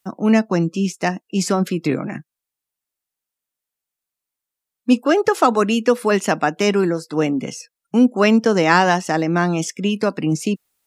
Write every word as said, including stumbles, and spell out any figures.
una cuentista y su anfitriona. Mi cuento favorito fue El zapatero y los duendes, un cuento de hadas alemán escrito a principios